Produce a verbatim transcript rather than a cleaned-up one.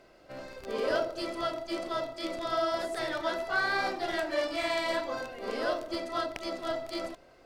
Et au petit trot, petit trot, petit trot, c'est le refrain de la meunière. Et au petit trot, petit trot, petit trot.